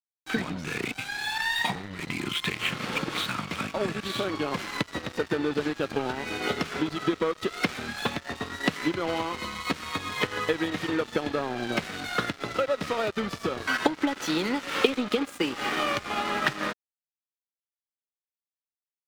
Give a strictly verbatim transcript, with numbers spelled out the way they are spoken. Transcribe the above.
One day, all radio stations will sound like oh, c'est du funk, hein. Ça thème des années quatre-vingts. Musique d'époque. Numéro un. Eventing Love Countdown. Très bonne soirée à tous. Au platine, Eric N C.